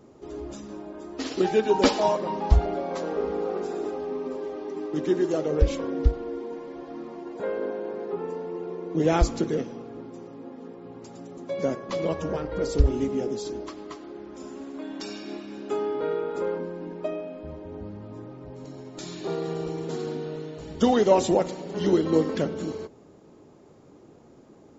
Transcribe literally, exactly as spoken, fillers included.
We give you the honor. We give you the adoration. We ask today that not one person will leave here the same. Do with us what you alone can do.